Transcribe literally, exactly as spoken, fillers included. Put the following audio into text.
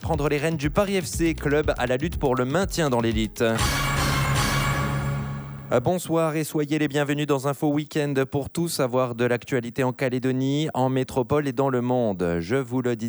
prendre les rênes du Paris F C, club à la lutte pour le maintien dans l'élite. Bonsoir et soyez les bienvenus dans Info Week-end pour tout savoir de l'actualité en Calédonie, en métropole et dans le monde. Je vous le dis.